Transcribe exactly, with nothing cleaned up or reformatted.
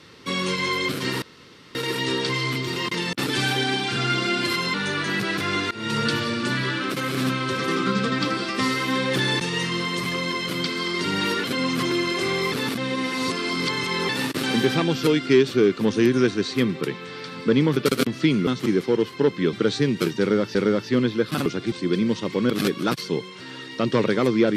Empezamos hoy, que es eh, como seguir desde siempre. Venimos de tratar en fin y de foros propios, presentes, de redacciones lejanos. Aquí sí venimos a ponerle lazo tanto al regalo diario